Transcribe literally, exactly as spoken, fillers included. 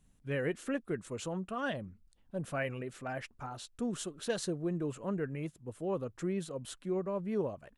There it flickered for some time, and finally flashed past two successive windows underneath before the trees obscured our view of it.